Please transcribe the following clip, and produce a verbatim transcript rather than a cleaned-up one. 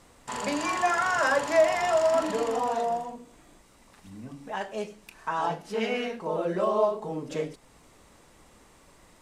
H, coloco un che.